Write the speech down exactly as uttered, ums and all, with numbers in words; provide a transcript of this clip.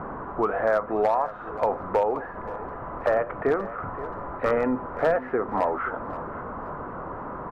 would have loss of both active and passive motion.